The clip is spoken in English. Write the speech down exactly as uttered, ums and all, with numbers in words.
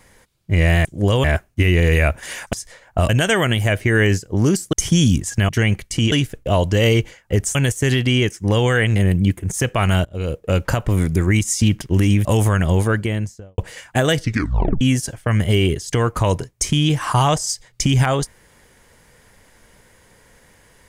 Yeah, low. Yeah, yeah, yeah, yeah. Uh, another one we have here is loose teas. Now, drink tea leaf all day. It's low in acidity. It's lower, and, and you can sip on a, a, a cup of the re-steeped leaves over and over again. So I like to get teas from a store called Tea House. Tea House.